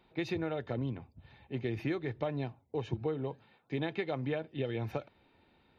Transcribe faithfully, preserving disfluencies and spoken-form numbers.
que ese no era el camino y que decidió que España o su pueblo tenían que cambiar y avanzar.